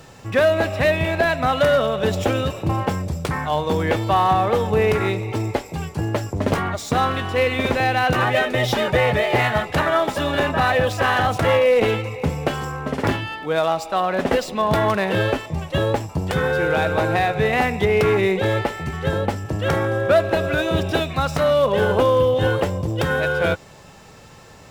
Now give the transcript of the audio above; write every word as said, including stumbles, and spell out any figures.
Gonna tell you that my love is true, although you're far away. A song to tell you that I love you, I miss you, baby, and I'm coming home soon and by your side I'll stay. Well, I started this morning to write one happy and gay, but the blues took my soul.